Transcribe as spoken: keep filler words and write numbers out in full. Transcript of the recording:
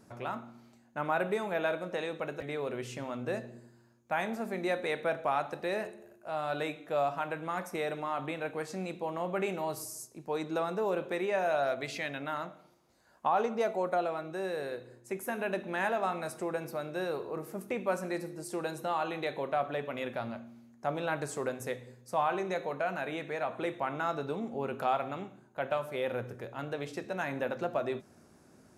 பார்க்கலாம். நான் மறுபடியும் உங்கள் எல்லாருக்கும் தெளிவுபடுத்த வேண்டிய ஒரு விஷயம் வந்து டைம்ஸ் ஆஃப் இந்தியா பேப்பர் பார்த்துட்டு லைக் ஹண்ட்ரட் மார்க்ஸ் ஏறுமா அப்படின்ற கொஸ்டின் இப்போது நோபடி நோஸ். இப்போது இதில் வந்து ஒரு பெரிய விஷயம் என்னென்னா, ஆல் இந்தியா கோட்டாவில் வந்து சிக்ஸ் ஹண்ட்ரடுக்கு மேலே வாங்கின ஸ்டூடெண்ட்ஸ் வந்து ஒரு fifty percentage of the students தான் ஆல் இந்தியா கோட்டா அப்ளை பண்ணியிருக்காங்க, தமிழ்நாட்டு ஸ்டூடெண்ட்ஸே. ஸோ ஆல் இந்தியா கோட்டா நிறைய பேர் அப்ளை பண்ணாததும் ஒரு காரணம் கட் ஆஃப் ஏறுறதுக்கு. அந்த விஷயத்தை நான் இந்த இடத்துல பதிவு